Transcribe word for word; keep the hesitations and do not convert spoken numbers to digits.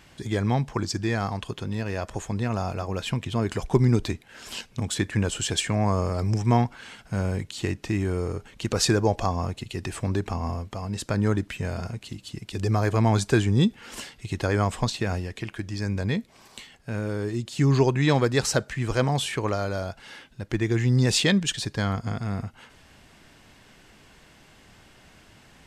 également pour les aider à entretenir et à approfondir la, la relation qu'ils ont avec leur communauté. Donc c'est une association, euh, un mouvement euh, qui a été, euh, qui est passé d'abord par, qui, qui a été fondé par, par un Espagnol et puis euh, qui, qui, qui a démarré vraiment aux États-Unis et qui est arrivé en France il y a, il y a quelques dizaines d'années. Euh, et qui aujourd'hui, on va dire, s'appuie vraiment sur la, la, la pédagogie ignatienne, puisque c'était un, un,